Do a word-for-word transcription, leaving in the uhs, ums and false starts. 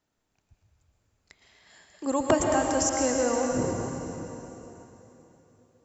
Группа «Статус КВО».